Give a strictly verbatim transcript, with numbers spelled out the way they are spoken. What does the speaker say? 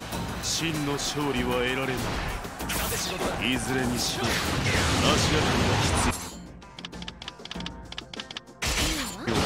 真の勝利は得られない。いずれにしろ足当たりが必要。